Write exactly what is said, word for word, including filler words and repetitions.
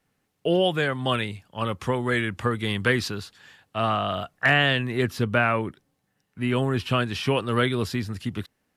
all their money on a prorated per-game basis, uh, and it's about the owners trying to shorten the regular season to keep it